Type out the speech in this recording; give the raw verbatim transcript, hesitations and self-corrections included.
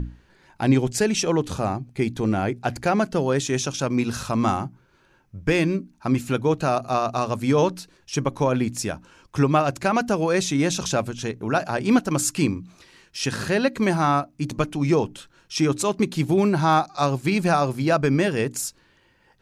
אני רוצה לשאול אותך, כעיתונאי, עד כמה אתה רואה שיש עכשיו מלחמה בין המפלגות הערביות שבקואליציה? כלומר, עד כמה אתה רואה שיש עכשיו, שאולי, האם אתה מסכים שחלק מההתבטאויות שיוצאות מכיוון הערבי והערבייה במרץ,